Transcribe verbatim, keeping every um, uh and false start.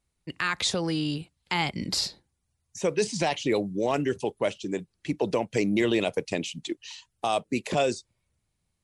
actually end? So this is actually a wonderful question that people don't pay nearly enough attention to, uh, because